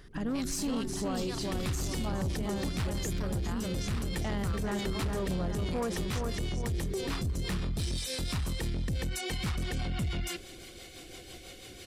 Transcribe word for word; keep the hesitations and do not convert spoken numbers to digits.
I don't see quite quite smiled down against the teams and random globalized forces.